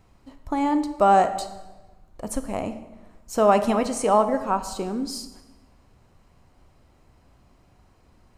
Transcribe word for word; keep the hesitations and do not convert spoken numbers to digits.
planned, but that's okay. So I can't wait to see all of your costumes.